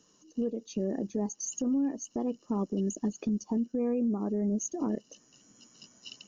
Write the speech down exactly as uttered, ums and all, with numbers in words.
literature addressed similar aesthetic problems as contemporary modernist art.